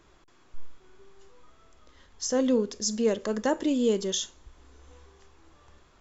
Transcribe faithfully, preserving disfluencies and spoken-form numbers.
салют сбер когда приедешь